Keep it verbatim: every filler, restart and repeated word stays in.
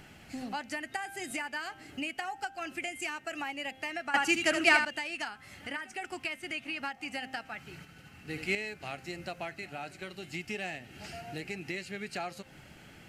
और जनता से ज्यादा नेताओं का कॉन्फिडेंस यहाँ पर मायने रखता है। मैं बातचीत करूंगी, आप बताइएगा राजगढ़ को कैसे देख रही है भारतीय जनता पार्टी? देखिए, भारतीय जनता पार्टी राजगढ़ तो जीत ही रहे हैं, लेकिन देश में भी चार सौ